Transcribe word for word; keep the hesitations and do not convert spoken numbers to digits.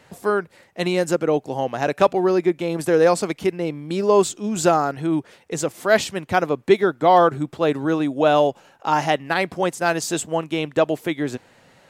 and he ends up at Oklahoma. Had a couple really good games there. They also have a kid named Milos Uzan, who is a freshman, kind of a bigger guard who played really well. Uh, had nine points, nine assists, one game, double figures.